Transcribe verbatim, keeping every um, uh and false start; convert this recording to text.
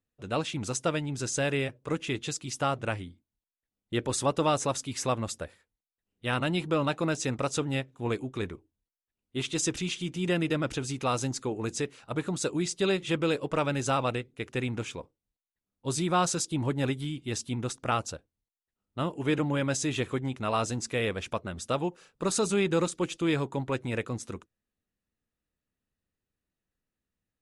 dalším zastavením ze série Proč je český stát drahý. Je po svatováclavských slavnostech. Já na nich byl nakonec jen pracovně kvůli úklidu. Ještě si příští týden jdeme převzít Lázeňskou ulici, abychom se ujistili, že byly opraveny závady, ke kterým došlo. Ozývá se s tím hodně lidí, je s tím dost práce. No, uvědomujeme si, že chodník na Lázeňské je ve špatném stavu, prosazuji do rozpočtu jeho kompletní rekonstrukci.